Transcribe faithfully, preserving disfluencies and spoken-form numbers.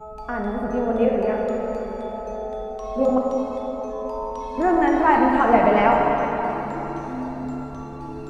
อ่านหนังสือพิมพ์วันนี้หรือยังเรื่องเรื่องนั้นกลายเป็นข่าวใหญ่ไปแล้ว